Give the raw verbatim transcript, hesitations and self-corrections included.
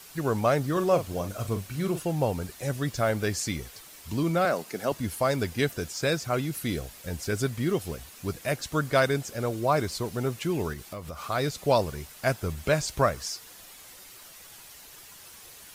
You remind your loved one of a beautiful moment every time they see it. Blue Nile can help you find the gift that says how you feel and says it beautifully, with expert guidance and a wide assortment of jewelry of the highest quality at the best price.